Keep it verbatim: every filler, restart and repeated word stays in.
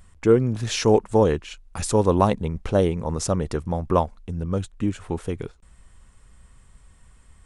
During this short voyage, I saw the lightning playing on the summit of Mont Blanc in the most beautiful figures.